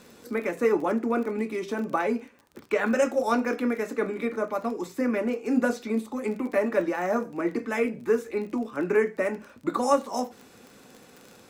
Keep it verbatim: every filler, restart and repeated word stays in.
मैं कैसे one two one communication bye कैमरे को ऑन करके मैं कैसे कम्युनिकेट कर पाता हूं, उससे मैंने इन दस स्ट्रीम्स को इनटू टेन कर लिया है, multiplied this into hundred ten because of